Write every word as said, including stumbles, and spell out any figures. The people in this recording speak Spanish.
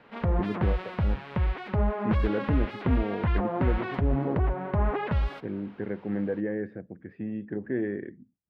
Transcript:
que lo que va a pasar. Si te laten así como películas de ese mundo, te, te recomendaría esa, porque sí, creo que